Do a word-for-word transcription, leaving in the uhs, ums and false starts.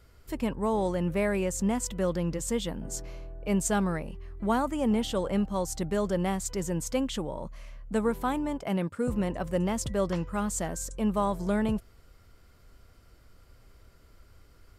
significant role in various nest-building decisions. In summary, while the initial impulse to build a nest is instinctual, the refinement and improvement of the nest-building process involve learning